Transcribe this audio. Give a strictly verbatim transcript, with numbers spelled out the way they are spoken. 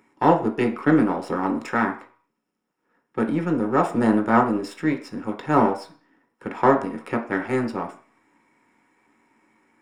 All the big criminals are on the track. But even the rough men about in the streets and hotels could hardly have kept their hands off.